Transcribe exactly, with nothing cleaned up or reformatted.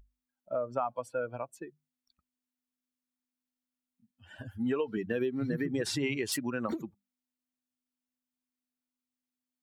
v zápase v Hradci? Mělo by, nevím, nevím jestli, jestli bude nastup.